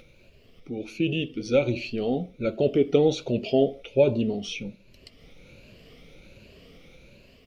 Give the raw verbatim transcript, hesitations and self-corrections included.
Pour Philippe Zarifian, la compétence comprend trois dimensions.